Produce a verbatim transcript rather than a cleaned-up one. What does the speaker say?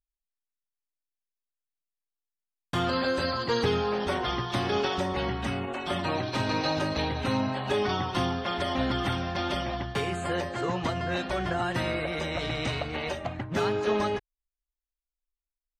मंद गुंडारे नाचो